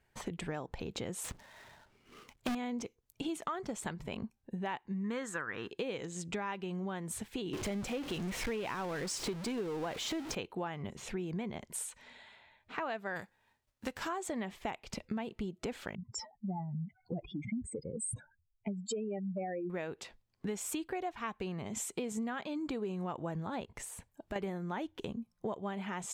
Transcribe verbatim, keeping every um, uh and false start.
drill pages. And he's onto something. That misery is dragging one's feet and taking three hours to do what should take one three minutes. However, the cause and effect might be different than what he thinks it is. As J M Barrie wrote, "The secret of happiness is not in doing what one likes, but in liking what one has